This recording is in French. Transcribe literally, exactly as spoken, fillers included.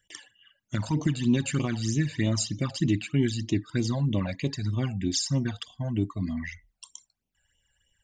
Un crocodile naturalisé fait ainsi partie des curiosités présentes dans la cathédrale de Saint-Bertrand de Comminges.